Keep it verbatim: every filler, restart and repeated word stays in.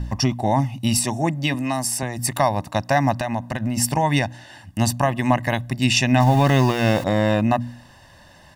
Очуйко. І сьогодні в нас цікава така тема, тема Придністров'я. Насправді в маркерах подій ще не говорили е, на